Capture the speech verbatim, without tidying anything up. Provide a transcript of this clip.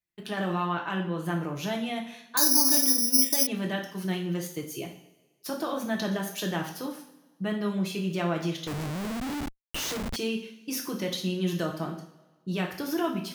deklarowała albo zamrożenie, albo wręcz zmniejszenie wydatków na inwestycje. Co to oznacza dla sprzedawców? Będą musieli działać jeszcze szybciej i skuteczniej niż dotąd. Jak to zrobić?